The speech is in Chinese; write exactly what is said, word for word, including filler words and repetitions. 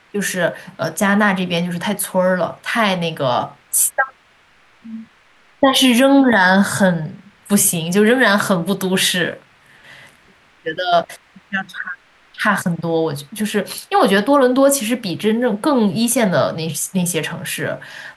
就是呃加拿大这边就是太村儿了，太那个，但是仍然很不行，就仍然很不都市，觉得要差差很多。我就就是因为我觉得多伦多其实比真正更一线的那那些城市。